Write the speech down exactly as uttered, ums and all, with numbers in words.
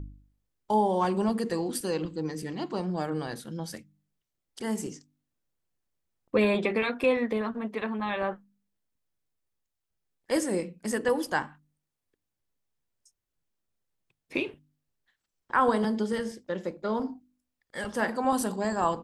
O alguno que te guste de los que mencioné, podemos jugar uno de esos, no sé. ¿Qué decís? Pues yo creo que el de dos mentiras, una verdad. Ese, ese te gusta. Sí. Ah, bueno, entonces, perfecto. Eh, ¿Sabes cómo se juega?